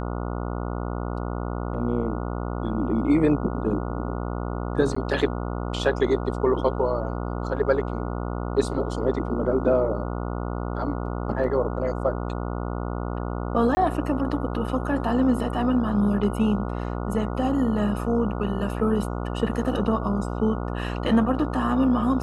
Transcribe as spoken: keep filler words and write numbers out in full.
يعني الايفنت لازم يتاخد بشكل جدي في كل خطوه. خلي بالك ان اسمك وسمعتك في المجال ده اهم حاجه، وربنا يوفقك. والله على فكرة برضو كنت بفكر اتعلم ازاي اتعامل مع الموردين زي بتاع الفود والفلوريست وشركات الاضاءة والصوت، لان برضو التعامل معاهم